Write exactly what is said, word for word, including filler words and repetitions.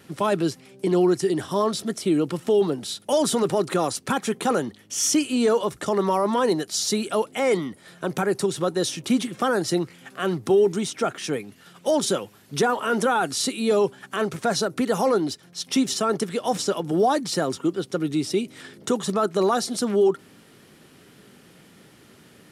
fibres in order to enhance material performance. Also on the podcast, Patrick Cullen, C E O of Connemara Mining, that's C O N. And Patrick talks about their strategic financing and board restructuring. Also, João Andrade, C E O, and Professor Peter Hollands, Chief Scientific Officer of Wide Cells Group, that's W D C, talks about the licence award